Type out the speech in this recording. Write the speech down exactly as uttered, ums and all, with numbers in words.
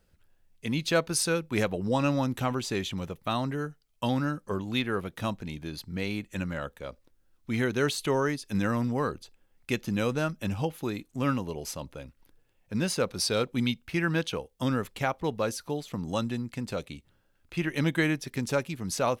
In each episode, we have a one-on-one conversation with a founder, owner, or leader of a company that is made in America. We hear their stories in their own words, get to know them, and hopefully learn a little something. In this episode, we meet Peter Mitchell, owner of Capital Bicycles from London, Kentucky. Peter immigrated to Kentucky from South